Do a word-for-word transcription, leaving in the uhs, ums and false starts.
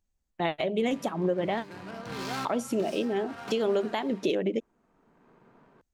là em đi lấy chồng được rồi đó, khỏi suy nghĩ nữa, chỉ cần lương tám mươi triệu là đi lấy.